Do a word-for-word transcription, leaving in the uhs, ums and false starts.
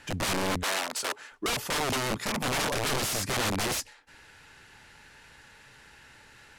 to bring me down. So real fun game, kind of a, I know this is getting a nice